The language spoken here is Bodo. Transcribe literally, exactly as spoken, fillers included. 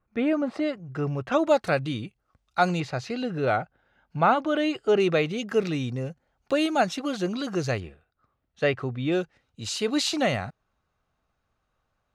बेयो मोनसे गोमोथाव बाथ्रा दि आंनि सासे लोगोआ माबोरै ओरैबायदि गोरलैयैनो बै मानसिफोरजों लोगो जायो, जायखौ बियो इसेबो सिनाया!